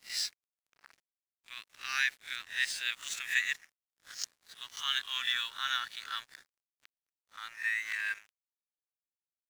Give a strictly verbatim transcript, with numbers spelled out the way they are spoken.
Live is a custom fitted Planet Audio Anarchy amp and a um,